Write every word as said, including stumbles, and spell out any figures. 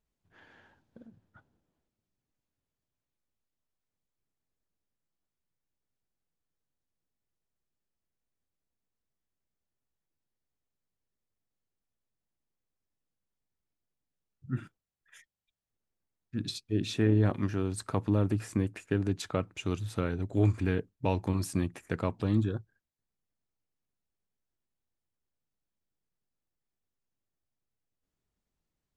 Şey, şey yapmış oluruz. Kapılardaki sineklikleri de çıkartmış oluruz bu sayede. Komple balkonu sineklikle kaplayınca.